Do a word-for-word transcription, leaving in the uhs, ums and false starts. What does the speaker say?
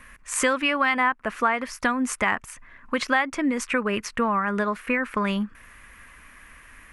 Sylvia went up the flight of stone steps, which led to Mister Waite's door a little fearfully.